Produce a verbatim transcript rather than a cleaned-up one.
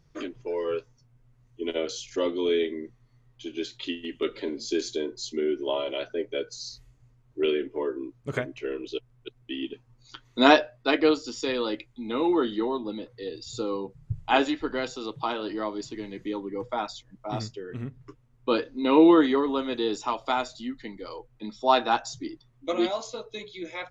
and forth, you know, struggling to just keep a consistent, smooth line. I think that's really important okay. in terms of the speed. And that, that goes to say, like, know where your limit is. So as you progress as a pilot, you're obviously going to be able to go faster and faster. Mm-hmm. But know where your limit is, how fast you can go, and fly that speed. But I also think you have